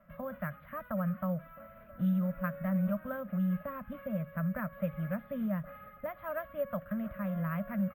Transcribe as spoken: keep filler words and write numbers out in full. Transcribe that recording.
โทษจากชาติตะวันตก อี ยู ผลักดันยกเลิกวีซ่าพิเศษสำหรับเศรษฐีรัสเซียและชาวรัสเซียตกค้างในไทยหลายพัน